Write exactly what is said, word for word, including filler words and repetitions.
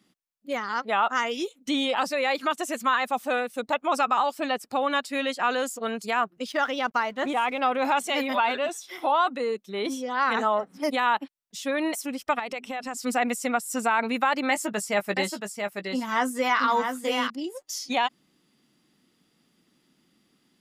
Ja, ja. Hi. Die, also ja, ich mache das jetzt mal einfach für, für Patmos, aber auch für Let's Poe natürlich alles. Und ja. Ich höre ja beides. Ja, genau, du hörst ja hier beides. Vorbildlich. Ja. Genau. Ja. Schön, dass du dich bereit erklärt hast, uns ein bisschen was zu sagen. Wie war die Messe bisher für dich? Messe bisher für dich? Ja, sehr ja, aufregend. Ja.